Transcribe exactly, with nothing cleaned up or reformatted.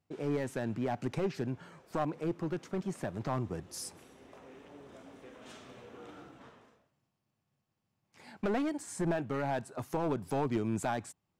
A S N B application from April the twenty-seventh onwards. Malayan cement Berhad's forward volumes are